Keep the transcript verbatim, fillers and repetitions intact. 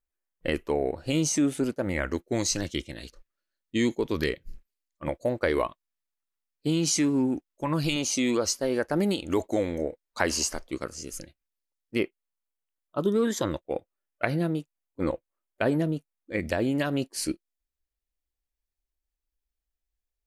えっと、編集するためには録音しなきゃいけないということで、あの、今回は、編集、この編集がしたいがために録音を開始したっていう形ですね。で、Adobe Auditionのこう、ダイナミックの、ダイナミック、え、ダイナミクス